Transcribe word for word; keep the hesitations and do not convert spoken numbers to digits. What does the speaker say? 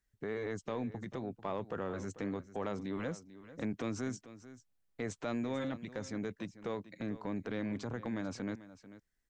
He estado un poquito ocupado, pero a veces tengo horas libres. Entonces, estando en la aplicación de TikTok, encontré muchas recomendaciones